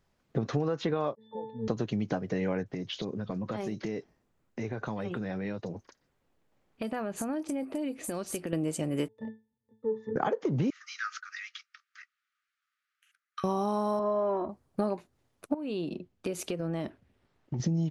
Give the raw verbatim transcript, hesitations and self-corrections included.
でも友達が飛行機乗った時見たみたいに言われて、ちょっとなんかムカはい。ついて映画館は行くはい。のやめようと思って。え、多分そのうちネットフリックスに落ちてくるんですよね、絶対。あれってディズニーなんですかね、ウィキッあー、なんか、ぽいですけどね。ド。ディズニーっ